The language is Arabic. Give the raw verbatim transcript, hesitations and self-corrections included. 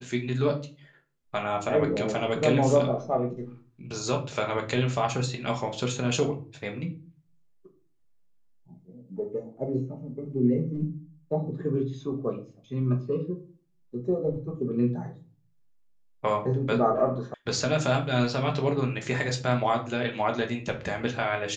في جنيه دلوقتي. فانا فانا ايوه، بتكلم ايوه، فانا كده بتكلم الموضوع في، بقى صعب جدا. بالظبط، فانا بتكلم في عشر سنين او خمستاشر سنه شغل، فاهمني؟ ده, ده قبل السفر برضه لازم تاخد خبرة السوق كويس عشان لما تسافر تقدر تطلب اللي انت عايزه. اه لازم ب- تبقى على الارض صح. بس انا فهمت، انا سمعت برضو ان في حاجه اسمها معادله، المعادله دي انت بتعملها